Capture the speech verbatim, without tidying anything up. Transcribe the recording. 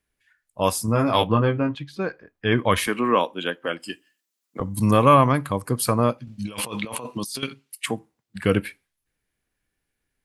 Aslında hani ablan evden çıksa ev aşırı rahatlayacak belki. Ya bunlara rağmen kalkıp sana laf, laf atması çok garip.